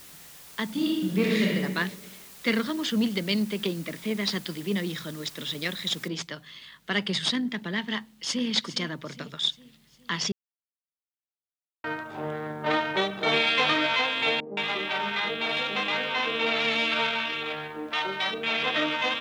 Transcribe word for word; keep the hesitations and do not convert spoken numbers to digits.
A ti, Virgen de la Paz, te rogamos humildemente que intercedas a tu divino Hijo, nuestro Señor Jesucristo, para que su santa palabra sea escuchada por todos. Así.